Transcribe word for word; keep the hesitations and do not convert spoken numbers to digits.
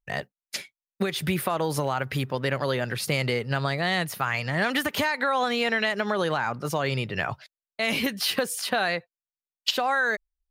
it, which befuddles a lot of people. They don't really understand it. And I'm like, eh, it's fine. And I'm just a cat girl on the internet and I'm really loud. That's all you need to know. And it's just, uh, Char